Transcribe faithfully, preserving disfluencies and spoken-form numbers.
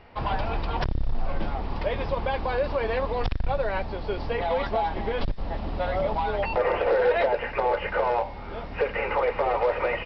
They just went back by this way. They were going to another axis, so the state police must be busy. Call fifteen twenty-five West Main.